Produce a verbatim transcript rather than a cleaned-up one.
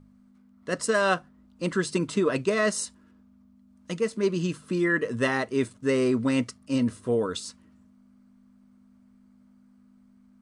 That's uh interesting too. I guess I guess maybe he feared that if they went in force,